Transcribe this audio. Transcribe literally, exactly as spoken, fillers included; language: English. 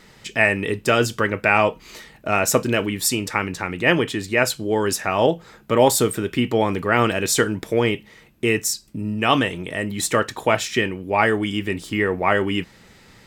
And it does bring about uh, something that we've seen time and time again, which is, yes, war is hell, but also for the people on the ground at a certain point, it's numbing and you start to question, why are we even here? Why are we